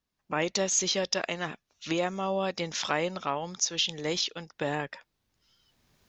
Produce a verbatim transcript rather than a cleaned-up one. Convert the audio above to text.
Weiter sicherte eine Wehrmauer den freien Raum zwischen Lech und Berg.